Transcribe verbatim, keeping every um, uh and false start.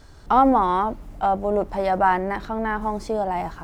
อ๋อหมอบุรุษพยาบาลข้างหน้าห้องชื่ออะไรอะคะ